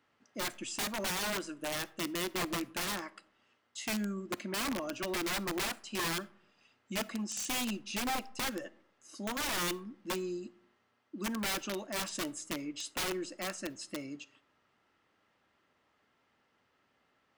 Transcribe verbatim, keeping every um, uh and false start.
after several hours of that, they made their way back to the command module, and on the left here, you can see Jim McDivitt flying the Lunar Module ascent stage, Spider's ascent stage.